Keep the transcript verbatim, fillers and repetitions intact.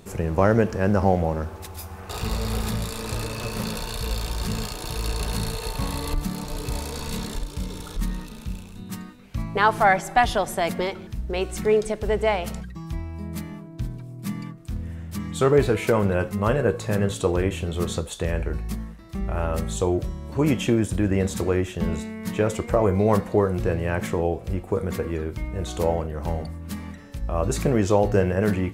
for the environment and the homeowner. Now for our special segment, Mate's Green Tip of the Day. Surveys have shown that nine out of ten installations are substandard. Uh, so who you choose to do the installation is just or probably more important than the actual equipment that you install in your home. Uh, this can result in energy